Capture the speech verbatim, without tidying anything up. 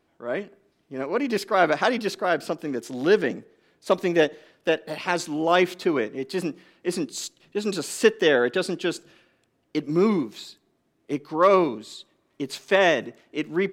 right? You know, what do you describe it? How do you describe something that's living, something that, that has life to it? It doesn't, isn't, doesn't just sit there. It doesn't just, it moves. It grows. It's fed. It re,